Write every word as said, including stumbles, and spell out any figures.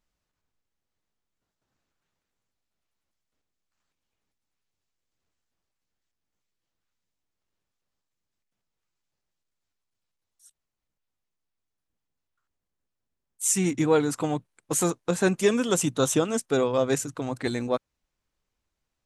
Sí, igual es como, o sea, o sea, entiendes las situaciones, pero a veces como que el lenguaje